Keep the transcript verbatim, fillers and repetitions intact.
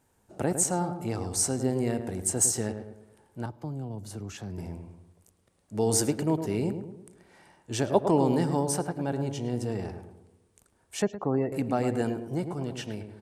Predsa jeho sedenie pri ceste naplnilo vzrušením. Bol zvyknutý, že okolo neho sa takmer nič nedeje. Všetko je iba jeden nekonečný